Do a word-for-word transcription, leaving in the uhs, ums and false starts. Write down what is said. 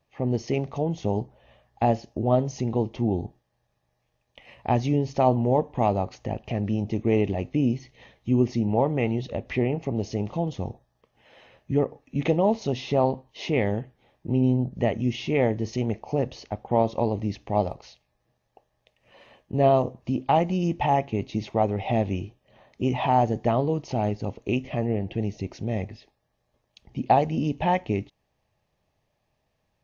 from the same console as one single tool. As you install more products that can be integrated like these, you will see more menus appearing from the same console. You're, you can also shell share, meaning that you share the same Eclipse across all of these products. Now, the I D E package is rather heavy. It has a download size of eight hundred twenty-six megs. The I D E package